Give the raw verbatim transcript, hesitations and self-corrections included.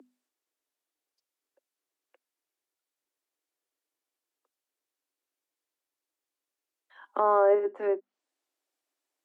A, evet, evet.